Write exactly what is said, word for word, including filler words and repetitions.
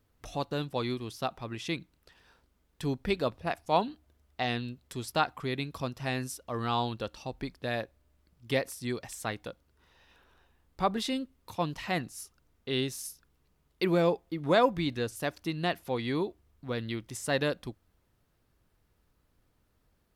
important for you to start publishing. To pick a platform and to start creating contents around the topic that gets you excited. Publishing contents is it will it will be the safety net for you when you decided to